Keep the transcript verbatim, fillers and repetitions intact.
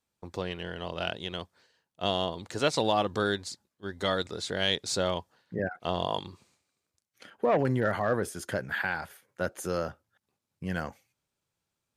complainer and all that, you know, um, because that's a lot of birds regardless, right? So yeah. Um, well, when your harvest is cut in half, that's uh, you know,